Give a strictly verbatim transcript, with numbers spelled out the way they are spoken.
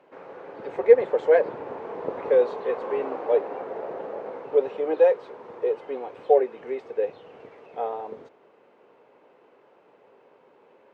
Forgive me for sweating, because it's been like, with the Humidex, it's been like forty degrees today. Um,